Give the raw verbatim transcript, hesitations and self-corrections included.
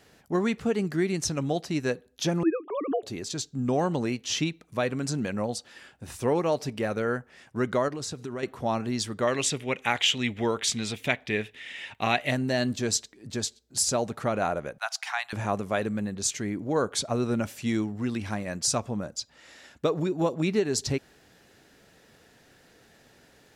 where we put ingredients in a multi that generally don't go in a multi. It's just normally cheap vitamins and minerals, throw it all together, regardless of the right quantities, regardless of what actually works and is effective, uh, and then just just sell the crud out of it. That's kind of how the vitamin industry works, other than a few really high-end supplements. But we, what we did is take